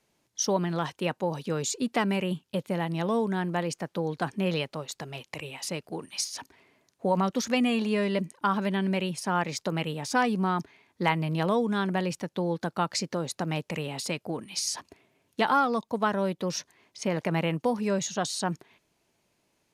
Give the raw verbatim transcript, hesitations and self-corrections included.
Suomenlahti ja Pohjois-Itämeri, etelän ja lounaan välistä tuulta neljätoista metriä sekunnissa. Huomautus veneilijöille: Ahvenanmeri, Saaristomeri ja Saimaa, lännen ja lounaan välistä tuulta kaksitoista metriä sekunnissa. Ja aallokkovaroitus Selkämeren pohjoisosassa